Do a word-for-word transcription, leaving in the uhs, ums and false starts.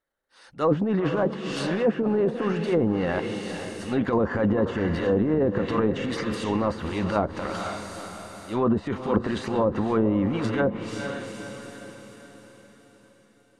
Должны лежать взвешенные суждения, сныкала ходячая диарея, которая числится у нас в редакторах. Его до сих пор трясло от воя и визга.